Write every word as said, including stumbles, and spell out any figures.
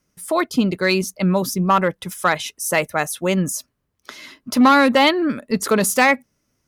fourteen degrees in mostly moderate to fresh southwest winds. Tomorrow then, it's going to start